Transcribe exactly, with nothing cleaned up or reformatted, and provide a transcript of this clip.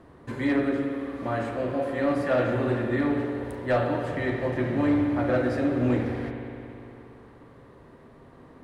Vidas, mas com confiança e a ajuda de Deus e a todos que contribuem, agradecemos muito.